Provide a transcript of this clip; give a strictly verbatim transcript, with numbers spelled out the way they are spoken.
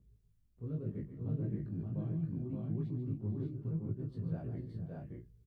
புலவர்கள் அவர்களுக்கு வாழ்க்கை கூறி கோஷித்துக் கொண்டு புறப்பட்டு சென்றார்கள் சென்றார்கள்